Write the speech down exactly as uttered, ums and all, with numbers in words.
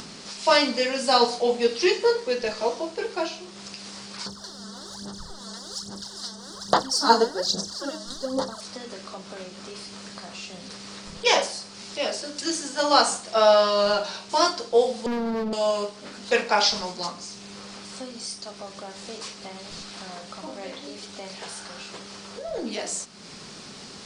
find the results of your treatment with the help of percussion. Other questions? So do after the comparative percussion? Yes, yes. This is the last uh, part of uh, percussion of lungs. So it's topographic, then uh, comparative, then discussion. Mm, yes.